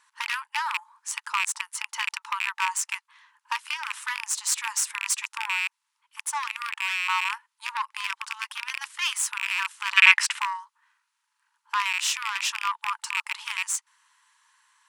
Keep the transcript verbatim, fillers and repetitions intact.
I don't know, said Constance, intent upon her basket. I feel a friend's distress for Mister Thorne. It's all your doing, Mama. You won't be able to look him in the face when we have Fleda next fall. I am sure I shall not want to look at his.